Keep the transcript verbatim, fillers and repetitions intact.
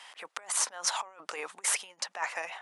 Your breath smells horribly of whiskey and tobacco.